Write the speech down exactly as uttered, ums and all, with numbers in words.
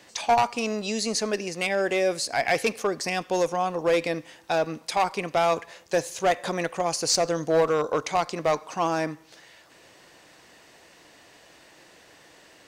talking, using some of these narratives. I, I think, for example, of Ronald Reagan um, talking about the threat coming across the southern border or talking about crime.